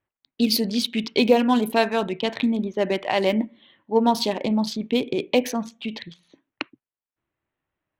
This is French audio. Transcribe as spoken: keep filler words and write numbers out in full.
Il se dispute également les faveurs de Catherine Elizabeth Allen, romancière émancipée et ex-institutrice.